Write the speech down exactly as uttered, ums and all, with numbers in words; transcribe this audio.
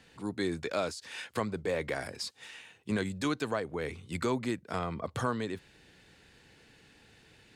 Group is the us from the bad guys. You know, you do it the right way. You go get um, a permit if